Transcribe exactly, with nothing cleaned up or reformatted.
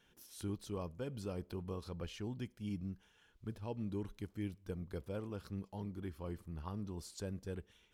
So zur Webseite welche beschuldigt jeden mit haben durchgeführt dem gefährlichen Angriff auf ein Handelszentrum